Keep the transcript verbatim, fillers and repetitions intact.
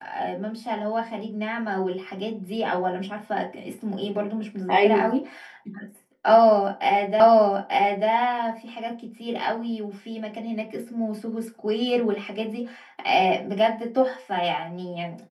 آه، ممشى اللي هو خليج نعمة والحاجات دي، او ولا مش عارفة ك- اسمه ايه، برضو مش متذكرة ايوه. قوي. بس اه آه، ده اه آه، ده في حاجات كتير قوي، وفي مكان هناك اسمه سوهو سكوير والحاجات دي. آه، بجد تحفة يعني.